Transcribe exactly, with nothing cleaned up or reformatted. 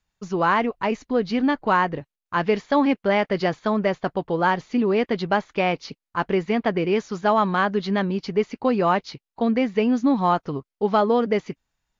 usuário a explodir na quadra. A versão repleta de ação desta popular silhueta de basquete apresenta adereços ao amado dinamite desse coiote, com desenhos no rótulo. O valor desse